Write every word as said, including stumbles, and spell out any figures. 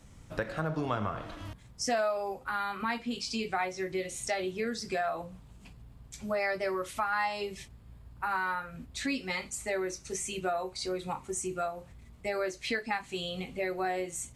That kind of blew my mind. So um, my PhD advisor did a study years ago where there were five um, treatments. There was placebo, because you always want placebo. There was pure caffeine. There was